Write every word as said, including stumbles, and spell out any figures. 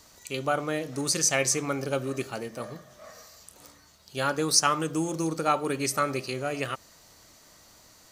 एक बार मैं दूसरी साइड से मंदिर का व्यू दिखा देता हूँ। यहाँ देखो सामने दूर दूर तक आपको रेगिस्तान दिखेगा। यहाँ